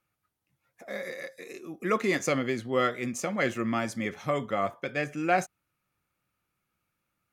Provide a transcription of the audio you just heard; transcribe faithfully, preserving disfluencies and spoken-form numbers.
Uh, looking at some of his work in some ways reminds me of Hogarth, but there's less